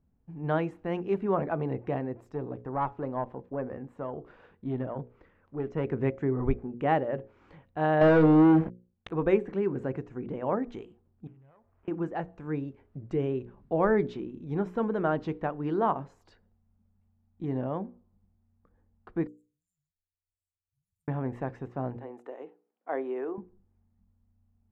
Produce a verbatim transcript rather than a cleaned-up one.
nice thing. If you want to, I mean, again, it's still like the raffling off of women, so, you know, we'll take a victory where we can get it. Um, but basically, it was like a three-day orgy. You know, it was a three-day orgy. You know, some of the magic that we lost. You know, we're having sex this Valentine's Day. Are you?